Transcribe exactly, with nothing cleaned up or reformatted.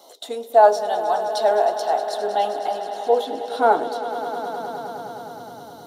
The two thousand one terror attacks remain an important part